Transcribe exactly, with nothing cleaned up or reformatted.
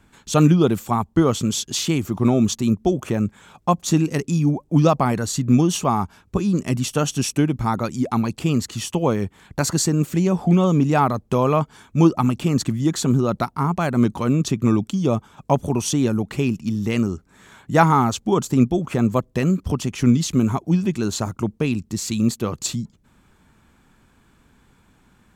Sådan lyder det fra Børsens cheføkonom Sten Bokljan, op til at E U udarbejder sit modsvar på en af de største støttepakker i amerikansk historie, der skal sende flere hundrede milliarder dollar mod amerikanske virksomheder, der arbejder med grønne teknologier og producerer lokalt i landet. Jeg har spurgt Sten Bokljan, hvordan protektionismen har udviklet sig globalt det seneste årti.